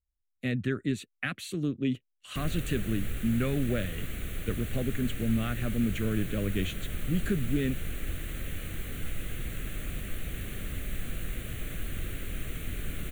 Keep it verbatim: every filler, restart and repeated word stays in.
And there is absolutely, positively no way that Republicans will not have a majority of delegations. We could win.